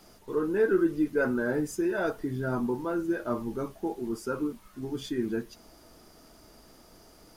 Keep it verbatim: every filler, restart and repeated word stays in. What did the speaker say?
Col Rugigana yahise yaka ijambo maze avuga ko ubusabe bw'Ubushinjacyaha